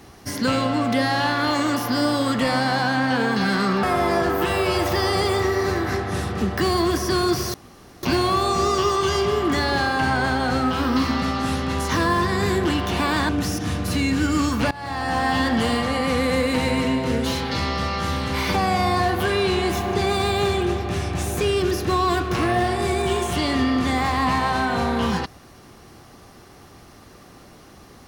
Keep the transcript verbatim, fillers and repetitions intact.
Slow down, slow down. Everything goes so slowly now. Time becomes to vanish. Everything seems more present now.